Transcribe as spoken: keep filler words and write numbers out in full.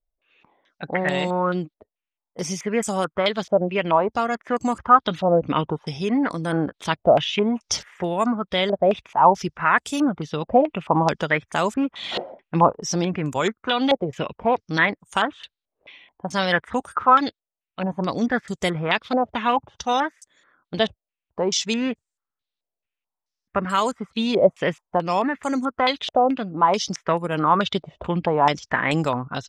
Okay. Und es ist wie so ein Hotel, was dann wie ein Neubau dazu gemacht hat. Dann fahren wir mit dem Auto hin und dann zeigt da ein Schild vorm Hotel rechts auf wie Parking. Und ich so, okay, da fahren wir halt da rechts auf. Dann sind wir irgendwie im Wald gelandet. Ich so, okay, nein, falsch. Dann sind wir wieder zurückgefahren und dann sind wir unter das Hotel hergefahren auf der Hauptstraße. Und da, da ist wie, beim Haus ist wie es, es der Name von dem Hotel gestanden und meistens da, wo der Name steht, ist drunter ja eigentlich der Eingang. Also